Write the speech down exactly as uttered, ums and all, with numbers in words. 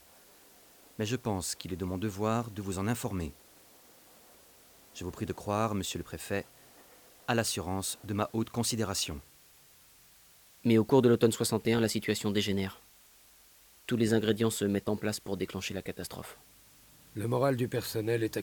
Mais je pense qu'il est de mon devoir de vous en informer. Je vous prie de croire, monsieur le préfet, à l'assurance de ma haute considération. Mais au cours de l'automne soixante et un, la situation dégénère. Tous les ingrédients se mettent en place pour déclencher la catastrophe. Le moral du personnel est à